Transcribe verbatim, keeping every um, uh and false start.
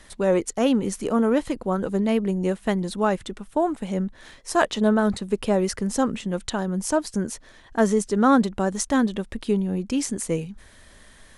where its aim is the honorific one of enabling the offender's wife to perform for him such an amount of vicarious consumption of time and substance as is demanded by the standard of pecuniary decency.